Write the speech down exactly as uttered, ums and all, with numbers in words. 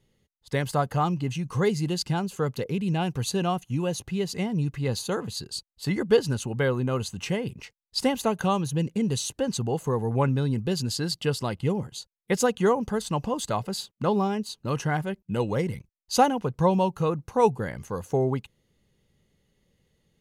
Stamps dot com gives you crazy discounts for up to eighty-nine percent off U S P S and U P S services, so your business will barely notice the change. Stamps dot com has been indispensable for over one million businesses just like yours. It's like your own personal post office. No lines, no traffic, no waiting. Sign up with promo code PROGRAM for a four-week